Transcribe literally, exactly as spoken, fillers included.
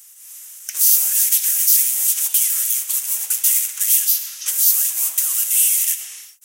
Poolside is experiencing multiple Keter and Euclid level containment breaches. Poolside lockdown initiated.